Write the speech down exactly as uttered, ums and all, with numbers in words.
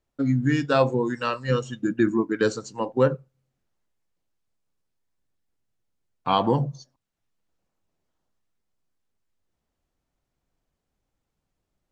arrivé d'avoir une amie, ensuite de développer des sentiments pour elle? Ah bon?